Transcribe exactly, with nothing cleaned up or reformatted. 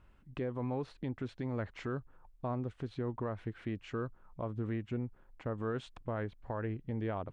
gave a most interesting lecture on the physiographic feature of the region traversed by his party in the autumn.